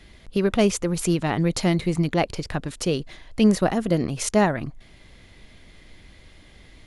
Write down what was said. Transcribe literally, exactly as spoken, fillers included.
He replaced the receiver and returned to his neglected cup of tea. Things were evidently stirring.